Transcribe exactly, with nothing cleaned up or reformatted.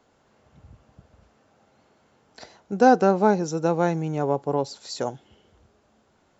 да давай задавай меня вопрос все